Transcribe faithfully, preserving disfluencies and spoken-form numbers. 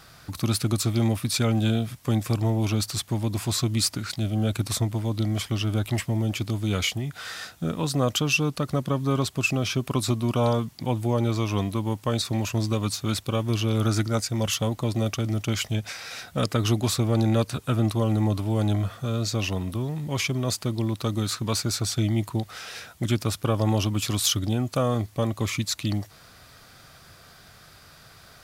który z tego co wiem oficjalnie poinformował, że jest to z powodów osobistych. Nie wiem jakie to są powody, myślę, że w jakimś momencie to wyjaśni. Oznacza, że tak naprawdę rozpoczyna się procedura odwołania zarządu, bo państwo muszą zdawać sobie sprawę, że rezygnacja marszałka oznacza jednocześnie także głosowanie nad ewentualnym odwołaniem zarządu. osiemnastego lutego jest chyba sesja sejmiku, gdzie ta sprawa może być rozstrzygnięta. Pan Kosicki